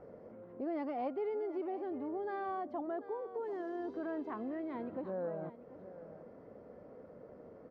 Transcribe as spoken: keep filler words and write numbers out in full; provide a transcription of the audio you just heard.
이건 약간 애들 있는 집에서 누구나 정말 꿈꾸는 그런 장면이 아닐까 싶어요. 네.